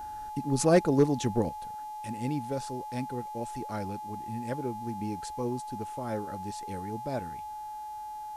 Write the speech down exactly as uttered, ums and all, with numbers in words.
It was like a little Gibraltar, and any vessel anchored off the islet would inevitably be exposed to the fire of this aerial battery.